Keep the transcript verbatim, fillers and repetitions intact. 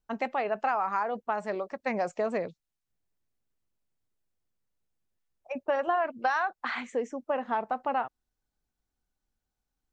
antes para ir a trabajar o para hacer lo que tengas que hacer. Entonces, la verdad, ay, soy súper harta para,